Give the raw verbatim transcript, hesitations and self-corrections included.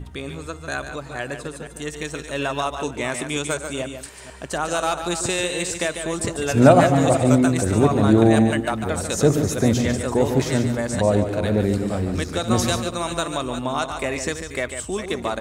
Pen हो सकता है, आपको हेडेक हो सकती है, इसके अलावा आपको गैस भी हो सकती है। अच्छा, अगर आप इससे इस कैप्सूल से एलर्जी है तो इसको इस्तेमाल ना करें, अपने डॉक्टर से उम्मीद करता हूँ कि आपको तमाम मालूमात कैरी सेफ कैप्सूल के बारे